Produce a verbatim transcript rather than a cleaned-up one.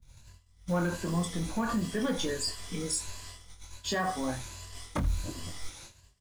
One of the most important villages is Javor.